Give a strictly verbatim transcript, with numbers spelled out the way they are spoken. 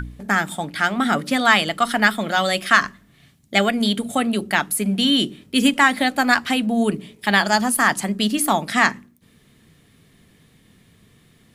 ต่างของทั้งมหาวิทยาลัยและก็คณะของเราเลยค่ะและวันนี้ทุกคนอยู่กับซินดี้ดิธิตา เครือรัตนไพบูลย์คณะรัฐศาสตร์ชั้นปีที่สองค่ะ